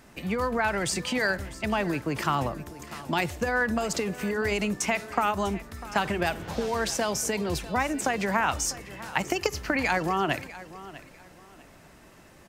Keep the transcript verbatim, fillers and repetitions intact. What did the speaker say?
Your router is secure in my weekly column. My third most infuriating tech problem, talking about poor cell signals right inside your house. I think it's pretty ironic.